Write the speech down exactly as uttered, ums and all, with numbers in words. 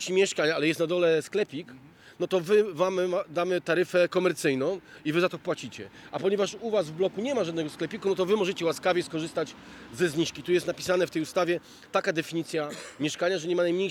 mieszkań, ale jest na dole sklepik, no to wy wam damy taryfę komercyjną i wy za to płacicie. A ponieważ u was w bloku nie ma żadnego sklepiku, no to wy możecie łaskawie skorzystać ze zniżki. Tu jest napisane w tej ustawie taka definicja mieszkania, że nie ma najmniejszej